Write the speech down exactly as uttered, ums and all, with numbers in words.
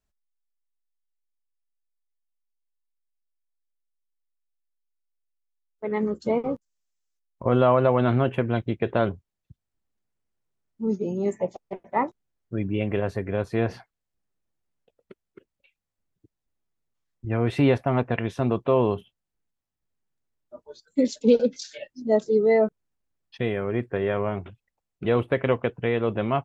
Buenas noches. Hola, hola, buenas noches, Blanqui, ¿qué tal? Muy bien, ¿y usted qué tal? Muy bien, gracias, gracias. Ya hoy sí ya están aterrizando todos. Sí, ya sí veo. Sí, ahorita ya van. Ya usted creo que trae los demás,